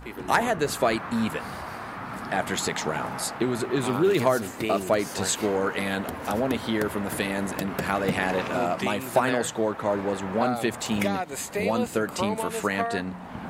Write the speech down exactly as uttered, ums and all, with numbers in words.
I had this fight even after six rounds. It was it was a really uh, hard uh, fight to score, and I want to hear from the fans and how they had it. Uh, my final scorecard was one fifteen, one thirteen for Frampton.